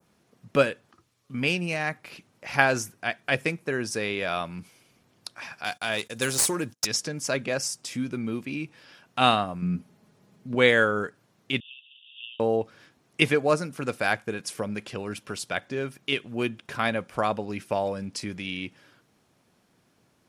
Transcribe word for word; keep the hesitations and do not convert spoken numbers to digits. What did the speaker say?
but Maniac has, I, I think there's a, um, I, I, there's a sort of distance, I guess, to the movie, um, where it, if it wasn't for the fact that it's from the killer's perspective, it would kind of probably fall into the,